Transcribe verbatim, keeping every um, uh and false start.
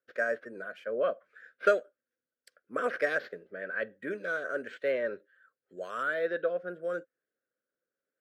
These guys did not show up. So, Myles Gaskins, man, I do not understand why the Dolphins wanted